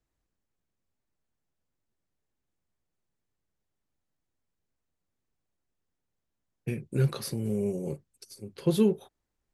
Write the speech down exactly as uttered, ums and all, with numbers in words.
え、なんかその、その途上